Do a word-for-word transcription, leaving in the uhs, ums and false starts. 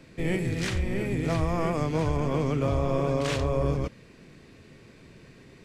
या मौला